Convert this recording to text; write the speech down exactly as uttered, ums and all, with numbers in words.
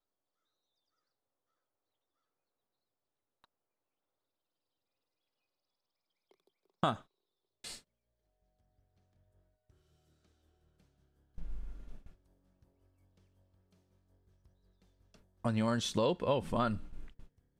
Huh. On the orange slope? Oh, fun.